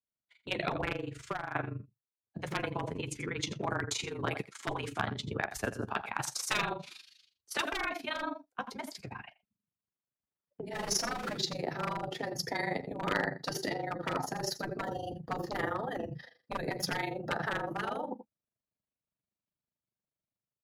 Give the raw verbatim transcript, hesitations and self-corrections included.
it away from the funding goal that needs to be reached in order to like fully fund new episodes of the podcast. So, so far I feel optimistic about it. Yeah, I so appreciate how transparent you are just in your process with money, both now and you know, answering, but how though?